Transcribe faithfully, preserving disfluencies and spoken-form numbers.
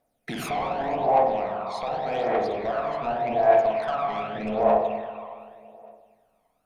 Before I got there, Subway was the largest multinational company in the world.